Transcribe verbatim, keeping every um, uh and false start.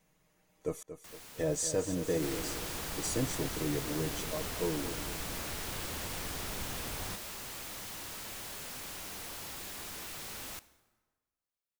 The f has seven days, the central three of which are holy.